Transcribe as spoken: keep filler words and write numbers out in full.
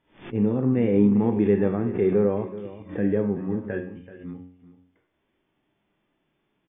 enorme e immobile davanti ai loro occhi, tagliava un monte altissimo.